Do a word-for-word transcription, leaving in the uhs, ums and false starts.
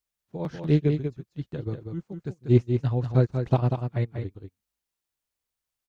Vorschläge bezüglich der Überprüfung des nächsten Haushaltsplans einbringen.